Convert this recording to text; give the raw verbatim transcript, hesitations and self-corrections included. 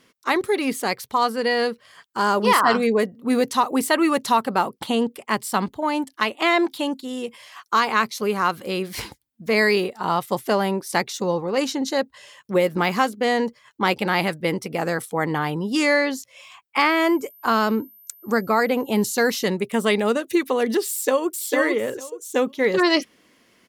I'm pretty sex positive. Uh, we yeah. said we would we would talk. We said we would talk about kink at some point. I am kinky. I actually have a very uh, fulfilling sexual relationship with my husband. Mike and I have been together for nine years. And um, regarding insertion, because I know that people are just so curious, so, so, so curious.